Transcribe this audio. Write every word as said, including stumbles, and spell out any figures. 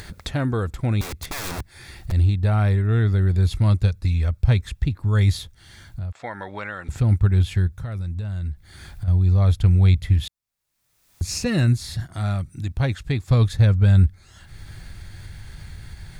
September of twenty eighteen, and he died earlier this month at the uh, Pikes Peak race. Uh, former winner and film producer Carlin Dunn. Uh, we lost him way too soon. Since uh, the Pikes Peak folks have been